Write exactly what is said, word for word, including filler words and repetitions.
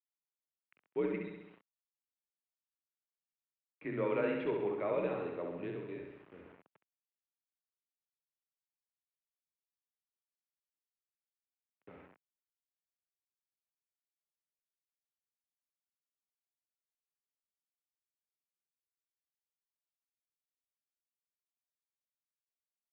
¿Vos decís que lo habrá dicho por cábala de cabulero que es?